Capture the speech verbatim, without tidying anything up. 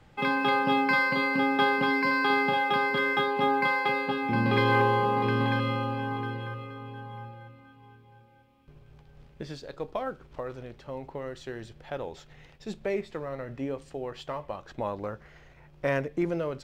This is Echo Park, part of the new ToneCore series of pedals. This is based around our D O four Stompbox modeler, and even though it's